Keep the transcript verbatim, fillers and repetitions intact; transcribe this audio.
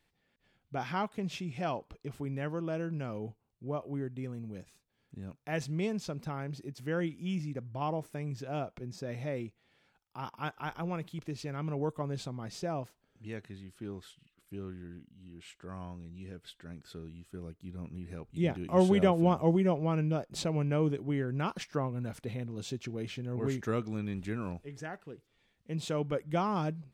But how can she help if we never let her know what we are dealing with? Yep. As men, sometimes it's very easy to bottle things up and say, hey, I, I, I want to keep this in. I'm going to work on this on myself. Yeah, because you feel feel you're you're strong and you have strength, so you feel like you don't need help. You yeah, can do it or we don't want, or we don't want to let someone know that we are not strong enough to handle a situation, or we're we, struggling in general. Exactly, and so, but God